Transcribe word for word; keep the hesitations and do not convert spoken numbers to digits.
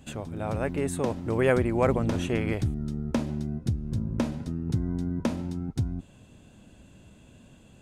yo. La verdad que eso lo voy a averiguar cuando llegue.